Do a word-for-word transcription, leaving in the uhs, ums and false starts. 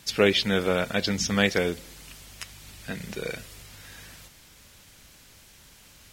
inspiration of uh, Ajahn Sumedho, and uh,